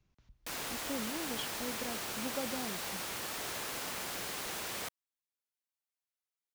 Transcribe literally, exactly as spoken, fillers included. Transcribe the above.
А ты можешь поиграть в угадайку?